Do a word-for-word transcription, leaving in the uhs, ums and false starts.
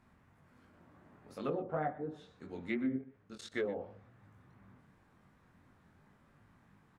With a little practice, it will give you the skill